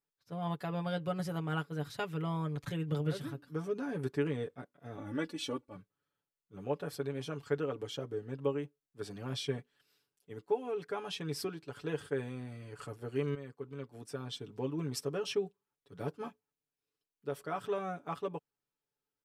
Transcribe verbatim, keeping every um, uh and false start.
זאת אומרת, מכבי אומרת, בוא נעשה את המהלך הזה עכשיו, ולא נתחיל להתברבש אחר כך. בוודאי, ותראי, האמת היא שעוד פעם, למרות ההפסדים, יש שם חדר הלבשה באמת בריא, וזה נראה שעם כל כמה שניסו להתלכלך חברים קודמים לקבוצה של בולדווין, מסתבר שהוא, את יודעת מה? דווקא אחלה, אחלה בחור.